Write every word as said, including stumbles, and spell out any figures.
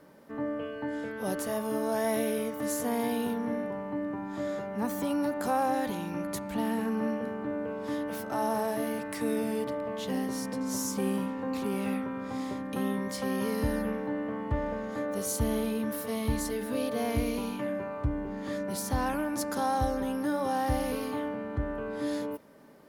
Whatever way the same, nothing according to plan. If I could just see clear into you, the same face every day, the sirens calling away.